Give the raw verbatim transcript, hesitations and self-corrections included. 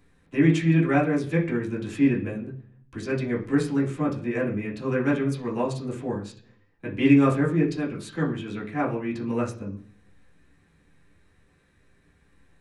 They retreated rather as victors than defeated men, presenting a bristling front to the enemy until their regiments were lost in the forest, and beating off every attempt of skirmishers or cavalry to molest them.